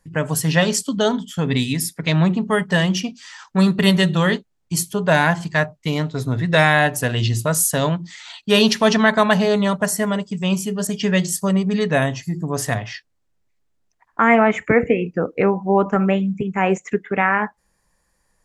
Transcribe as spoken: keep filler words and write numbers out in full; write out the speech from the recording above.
para você já ir estudando sobre isso, porque é muito importante um empreendedor estudar, ficar atento às novidades, à legislação, e aí a gente pode marcar uma reunião para a semana que vem, se você tiver disponibilidade. O que que você acha? Ah, eu acho perfeito. Eu vou também tentar estruturar